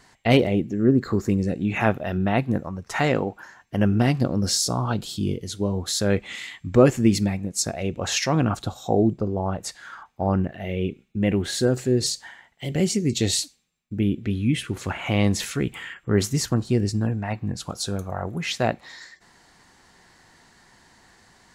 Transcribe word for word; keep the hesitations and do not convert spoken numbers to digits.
A eight, the really cool thing is that you have a magnet on the tail and a magnet on the side here as well. So both of these magnets are able, are strong enough to hold the light on a metal surface and basically just be, be useful for hands-free. Whereas this one here, there's no magnets whatsoever. I wish that